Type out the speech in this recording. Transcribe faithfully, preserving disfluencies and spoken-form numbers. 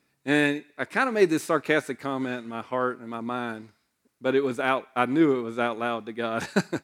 And I kind of made this sarcastic comment in my heart and my mind, but it was out. I knew it was out loud to God.